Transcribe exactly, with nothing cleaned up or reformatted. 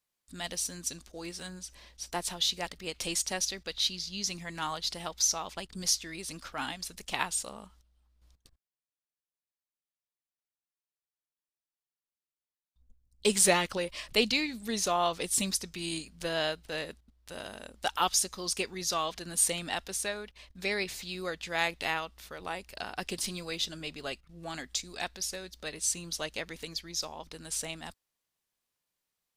medicines and poisons. So that's how she got to be a taste tester, but she's using her knowledge to help solve like mysteries and crimes at the castle. Exactly. They do resolve, it seems to be the the the the obstacles get resolved in the same episode. Very few are dragged out for like a, a continuation of maybe like one or two episodes, but it seems like everything's resolved in the same episode.